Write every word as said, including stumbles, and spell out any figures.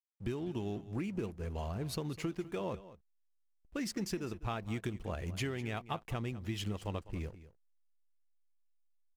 build or rebuild their lives on the truth of God. Please consider the part you can play during our upcoming Vision-a-thon appeal.